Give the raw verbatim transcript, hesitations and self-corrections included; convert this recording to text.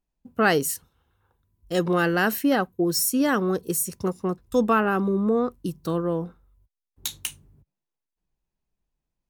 Price. Ẹ̀bùn àlàáfíà kò sí àwọn èsì kankan tó báramu mọ́ ìtọrọ.